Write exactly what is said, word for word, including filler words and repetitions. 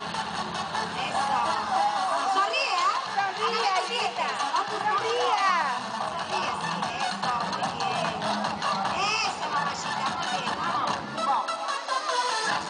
Sorry ya. Sorry ya kita. Aku sorry ya. Sorry ya sih. Eso, muy bien. Eso, mamacita, muy bien. Vamos.